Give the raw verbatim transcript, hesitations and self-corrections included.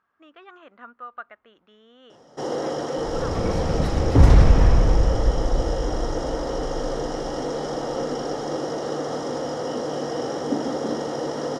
นี่ก็ยังเห็นทำตัวปกติดี